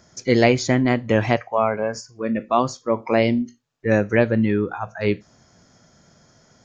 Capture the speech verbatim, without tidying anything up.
Elation at the headquarters when the boss proclaimed the revenue of April.